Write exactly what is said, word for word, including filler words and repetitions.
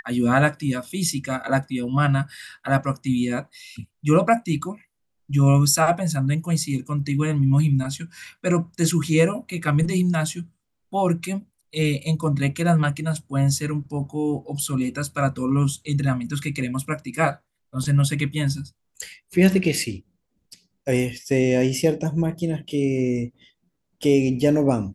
ayuda a la actividad física, a la actividad humana, a la proactividad. Yo lo practico. Yo estaba pensando en coincidir contigo en el mismo gimnasio, pero te sugiero que cambies de gimnasio porque eh, encontré que las máquinas pueden ser un poco obsoletas para todos los entrenamientos que queremos practicar. Entonces, no sé qué piensas. Fíjate que sí, este, hay ciertas máquinas que, que ya no van.